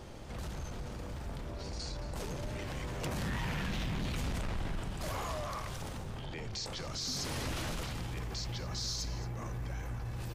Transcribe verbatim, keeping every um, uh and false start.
Let's just see. Let's just see about that.